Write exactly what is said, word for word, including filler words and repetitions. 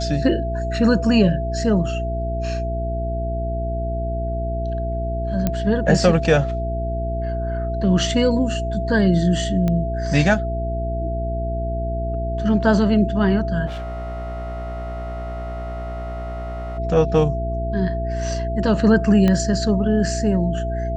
Sim. Filatelia, selos. Estás a perceber? É sobre o quê? Então, os selos, tu tens os... Diga? Tu não estás a ouvir muito bem, ou estás? Estou, estou. Ah. Então, filatelia é sobre selos.